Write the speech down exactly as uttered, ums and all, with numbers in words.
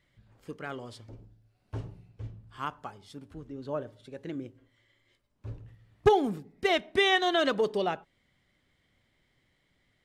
Fui pra loja. Rapaz, juro por Deus, olha, cheguei a tremer. Pum! Pepino, não, não, botou lá.